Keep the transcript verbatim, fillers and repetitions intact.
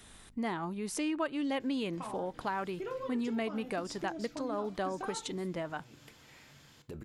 Now, you see what you let me in for, Cloudy, when you made me go to that little old dull Christian Endeavour.